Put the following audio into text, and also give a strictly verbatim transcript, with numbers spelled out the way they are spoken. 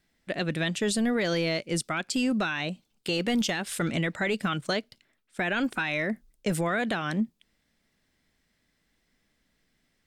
of Adventures in Aurelia is brought to you by Gabe and Jeff from Interparty Conflict, Fred on Fire, Ivora Dawn,